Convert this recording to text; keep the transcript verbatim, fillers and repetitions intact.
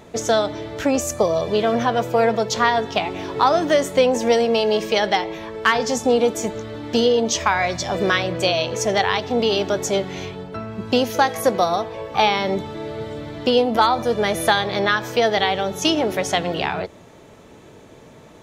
So preschool, we don't have affordable childcare. All of those things really made me feel that I just needed to be in charge of my day so that I can be able to be flexible and be involved with my son and not feel that I don't see him for seventy hours.